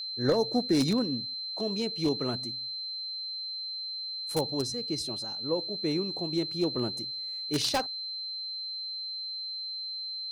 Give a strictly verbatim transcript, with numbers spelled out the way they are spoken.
L'on coupe une, combien pieds au planté? Faut poser question ça. L'on coupe une, combien pieds au planté? Et chaque